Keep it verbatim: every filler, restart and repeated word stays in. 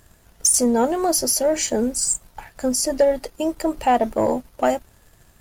Synonymous assertions are considered incompatible by a